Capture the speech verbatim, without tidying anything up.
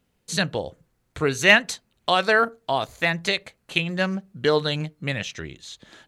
Simple. Present other authentic kingdom-building ministries.